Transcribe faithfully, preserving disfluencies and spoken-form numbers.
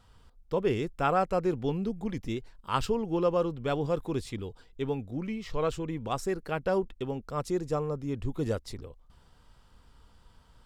তবে তারা তাদের বন্দুকগুলিতে আসল গোলাবারুদ ব্যবহার করেছিল এবং গুলি সরাসরি বাসের কাটআউট এবং কাঁচের জানালা দিয়ে ঢুকে যাচ্ছিল।